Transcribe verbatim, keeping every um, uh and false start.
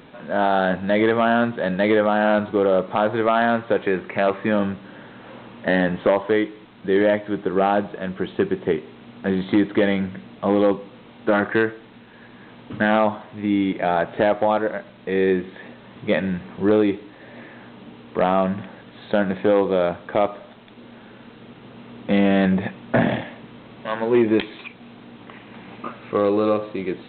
uh, negative ions, and negative ions go to positive ions, such as calcium and sulfate. They react with the rods and precipitate. As you see, it's getting a little darker. Now the uh, tap water is getting really brown. It's starting to fill the cup. And I'm going to leave this for a little so you can